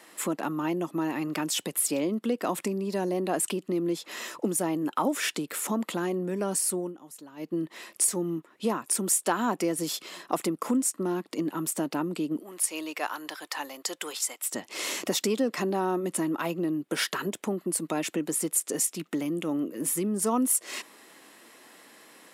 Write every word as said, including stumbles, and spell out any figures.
Frankfurt am Main noch mal einen ganz speziellen Blick auf den Niederländer. Es geht nämlich um seinen Aufstieg vom kleinen Müllerssohn aus Leiden zum, ja, zum Star, der sich auf dem Kunstmarkt in Amsterdam gegen unzählige andere Talente durchsetzte. Das Städel kann da mit seinen eigenen Bestandpunkten, zum Beispiel besitzt es die Blendung Simsons.